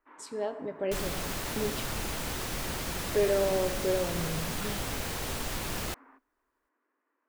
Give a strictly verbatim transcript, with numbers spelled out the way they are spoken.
Ciudad me parece mucho, pero, pero, mm,